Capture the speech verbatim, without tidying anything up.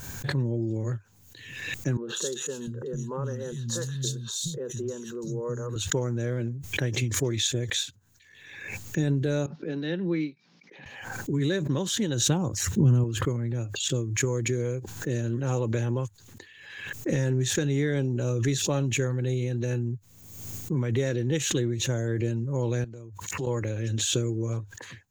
Second World War, and was stationed in Monahans, Texas at the end of the war. And I was born there in nineteen forty-six. And uh, and then we we lived mostly in the South when I was growing up, so Georgia and Alabama. And we spent a year in uh, Wiesbaden, Germany, and then my dad initially retired in Orlando, Florida. And so uh,